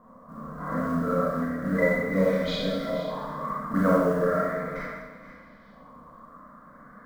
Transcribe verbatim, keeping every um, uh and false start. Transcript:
And uh, we all, we all understand how, we know where we're at.